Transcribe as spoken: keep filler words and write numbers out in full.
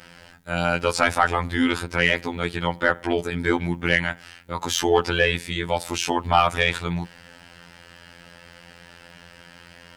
Uh, dat zijn vaak langdurige trajecten, omdat je dan per plot in beeld moet brengen welke soorten leven je, wat voor soort maatregelen moet